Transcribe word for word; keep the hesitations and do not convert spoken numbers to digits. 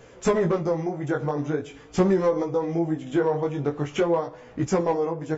Co mi będą mówić, jak mam żyć? Co mi będą mówić, gdzie mam chodzić do kościoła i co mam robić, jak